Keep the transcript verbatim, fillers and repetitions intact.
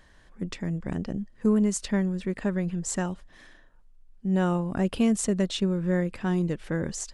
returned Brandon, who in his turn was recovering himself. "No, I can't say that you were very kind at first.